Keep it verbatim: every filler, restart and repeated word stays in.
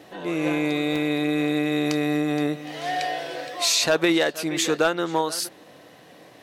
شب یتیم شدن ماست.